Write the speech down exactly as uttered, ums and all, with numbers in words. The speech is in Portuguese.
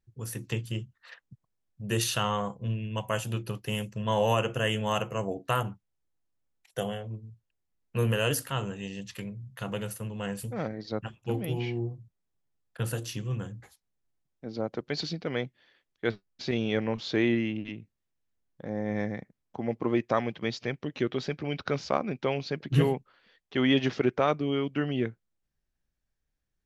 Você ter que deixar uma parte do teu tempo, uma hora para ir, uma hora para voltar. Então é nos melhores casos, né? A gente que acaba gastando mais, um Ah, exatamente. pouco cansativo, né? Exato. Eu penso assim também. Porque, assim, eu não sei é, como aproveitar muito bem esse tempo, porque eu tô sempre muito cansado, então sempre que eu, que eu ia de fretado, eu dormia.